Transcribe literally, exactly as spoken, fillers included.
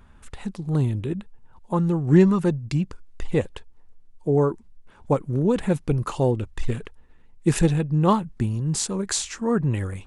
had landed on the rim of a deep pit, or what would have been called a pit if it had not been so extraordinary.